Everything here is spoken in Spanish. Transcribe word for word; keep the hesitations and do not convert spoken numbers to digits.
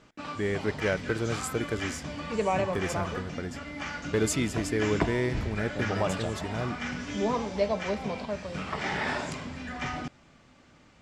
de recrear personas históricas es interesante, me parece. Pero sí, se, se vuelve como una dependencia emocional.